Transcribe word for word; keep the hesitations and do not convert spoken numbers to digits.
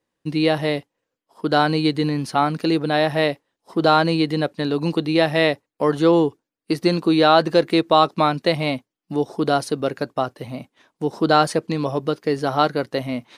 دیا ہے، خدا نے یہ دن انسان کے لیے بنایا ہے، خدا نے یہ دن اپنے لوگوں کو دیا ہے، اور جو اس دن کو یاد کر کے پاک مانتے ہیں وہ خدا سے برکت پاتے ہیں، وہ خدا سے اپنی محبت کا اظہار کرتے ہیں،